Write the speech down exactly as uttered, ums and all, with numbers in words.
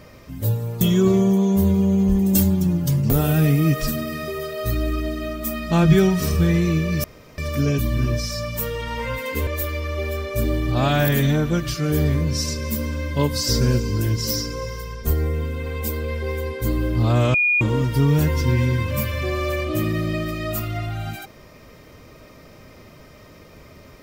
You light of your faith gladness, I have a trace of sadness. How do I tell?